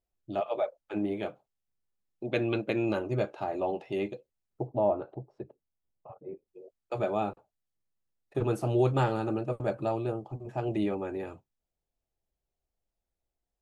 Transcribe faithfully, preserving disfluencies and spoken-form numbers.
แล้วก็แบบมันมีแบบมันเป็นมันเป็นหนังที่แบบถ่าย long take อะทุกตอนอะทุกสิบตอนนี้ก็แบบว่าคือมันสมูทมากนะแล้วมันก็แบบเล่าเรื่องค่อนข้างดีประมาณเนี้ยครับ